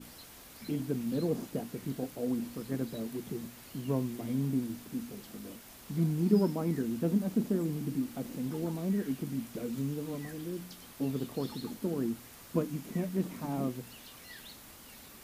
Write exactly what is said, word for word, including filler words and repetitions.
is the middle step that people always forget about, which is reminding people of it. You need a reminder. It doesn't necessarily need to be a single reminder. It could be dozens of reminders over the course of the story, but you can't just have